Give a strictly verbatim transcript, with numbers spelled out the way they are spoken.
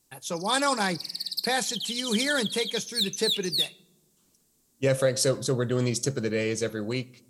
So why don't I pass it to you here and take us through the tip of the day? Yeah, Frank. So, so we're doing these tip of the days every week.